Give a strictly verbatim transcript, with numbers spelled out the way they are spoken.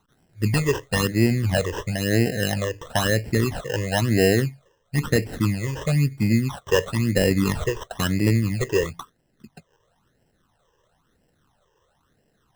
The biggest bedroom had a small ornate fireplace on one wall, which had smooth and blue stretching baldusses crumbling in the grate.